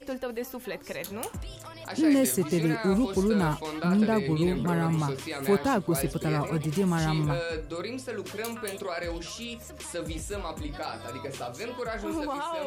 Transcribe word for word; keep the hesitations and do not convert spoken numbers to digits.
tău de suflet, cred, nu? Nne setere urukpuru na ndagwurugwu mara mma, foto a gosipụtara ọdịdị mara mma. Dorim să lucrăm pentru a reuși să visăm aplicat, adică să avem curajul să visăm.